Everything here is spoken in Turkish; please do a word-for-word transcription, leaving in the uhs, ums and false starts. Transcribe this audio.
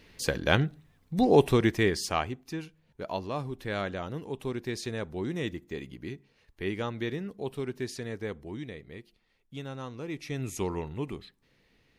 sellem bu otoriteye sahiptir ve Allahu Teala'nın otoritesine boyun eğdikleri gibi peygamberin otoritesine de boyun eğmek inananlar için zorunludur.